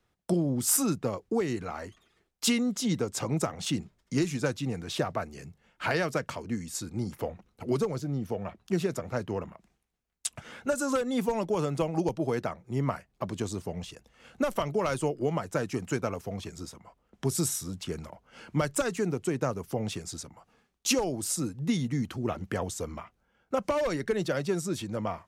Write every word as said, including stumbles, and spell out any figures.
股市的未来经济的成长性，也许在今年的下半年还要再考虑一次逆风。我认为是逆风啦，因为现在涨太多了嘛。那这是逆风的过程中，如果不回档，你买啊，不就是风险？那反过来说，我买债券最大的风险是什么？不是时间哦，买债券的最大的风险是什么？就是利率突然飙升嘛。那鲍尔也跟你讲一件事情的嘛，